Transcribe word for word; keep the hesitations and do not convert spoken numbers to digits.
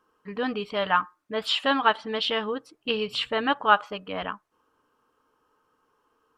Teldun di tala, ma tecfam ɣef tmacahut, ihi tecfam akk ɣef taggara.